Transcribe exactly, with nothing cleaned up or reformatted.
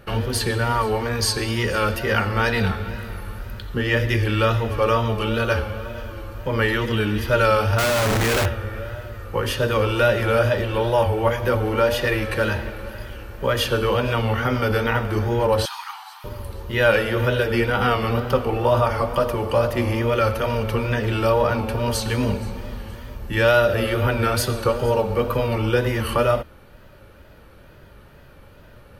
أنفسنا ومن سيئات أعمالنا، من يهده الله فلا مضل له ومن يضلل فلا هادي له، وأشهد أن لا إله إلا الله وحده لا شريك له، وأشهد أن محمدا عبده ورسوله. يا أيها الذين آمنوا اتقوا الله حق تقاته ولا تموتن إلا وأنتم مسلمون. يا أيها الناس اتقوا ربكم الذي خلق